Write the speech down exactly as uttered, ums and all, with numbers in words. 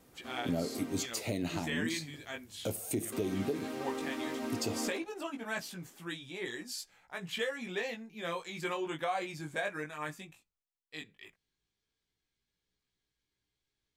You know, it was you know, ten hands and, of fifteen you know, deep. More tenured. Just... Saban's only been wrestling three years, and Jerry Lynn, you know, he's an older guy, he's a veteran, and I think it, it